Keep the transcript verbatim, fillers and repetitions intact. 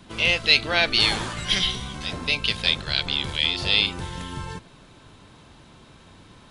if they grab you, I think if they grab you anyways, they